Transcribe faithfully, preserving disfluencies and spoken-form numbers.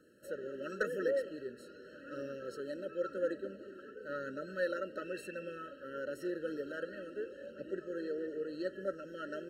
Sir ஒரு wonderful experience. So என்னை பொறுத்த வரைக்கும் நம்ம எல்லாரும் தமிழ் சினிமா ரசிகர்கள் எல்லாருமே வந்து அப்படி ஒரு ஒரு இயக்குனர் நம்ம நம்